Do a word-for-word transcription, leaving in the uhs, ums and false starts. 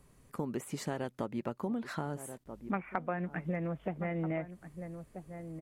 كن باستشارة طبيبكم الخاص. مرحبا وأهلا وسهلا.